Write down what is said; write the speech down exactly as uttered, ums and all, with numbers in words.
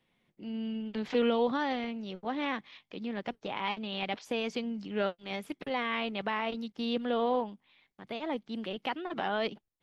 Ừm, phiêu lưu hết nhiều quá ha, kiểu như là cáp trại nè, đạp xe xuyên rừng nè, zip line nè, bay như chim luôn, mà té là chim gãy cánh đó bà ơi.